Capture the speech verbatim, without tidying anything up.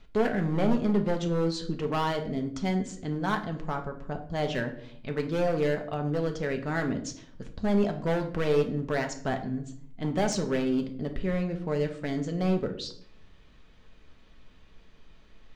There are many individuals who derive an intense and not improper pleasure in regalia or military garments with plenty of gold braid and brass buttons, and thus arrayed and appearing before their friends and neighbors.